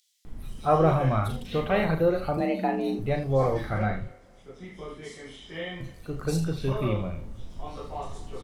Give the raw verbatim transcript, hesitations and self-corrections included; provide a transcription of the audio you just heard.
आब्राहामा जथाय हादोर आमेरिकानि डेनवराव थानाय गोख्रों गोसो होयोमोन।